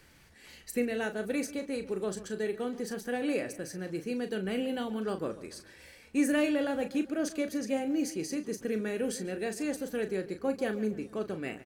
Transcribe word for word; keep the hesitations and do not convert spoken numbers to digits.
Στην Ελλάδα βρίσκεται η Υπουργός Εξωτερικών της Αυστραλίας. Θα συναντηθεί με τον Έλληνα ομολογό της. Ισραήλ, Ελλάδα, Κύπρο, σκέψεις για ενίσχυση της τριμερούς συνεργασίας στο στρατιωτικό και αμυντικό τομέα.